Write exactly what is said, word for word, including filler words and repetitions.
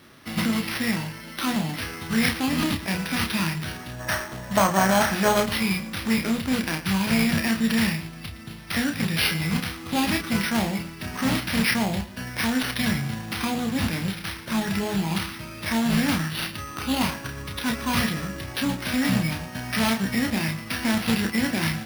Go trail, tunnels, reassignment and cut times. Bharata L L T, we open at nine a m every day. Air conditioning, climate control, cruise control, power steering, power windows, power door locks, power mirrors, clock, tachometer, tilt steering wheel, driver airbag, passenger airbag.